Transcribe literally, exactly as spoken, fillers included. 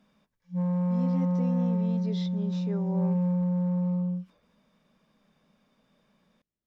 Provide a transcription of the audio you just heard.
Или ты не видишь ничего?